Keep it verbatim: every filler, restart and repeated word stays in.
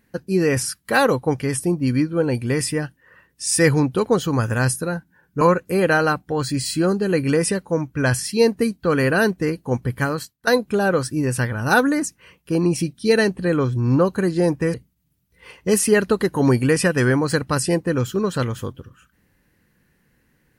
y descaro con que este individuo en la iglesia se juntó con su madrastra, lo peor era la posición de la iglesia complaciente y tolerante con pecados tan claros y desagradables que ni siquiera entre los no creyentes. Es cierto que como iglesia debemos ser pacientes los unos a los otros.